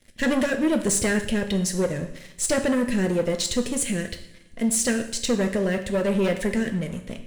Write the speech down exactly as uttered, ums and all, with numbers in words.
Having got rid of the staff captain's widow, Stepan Arkadyevitch took his hat and stopped to recollect whether he had forgotten anything.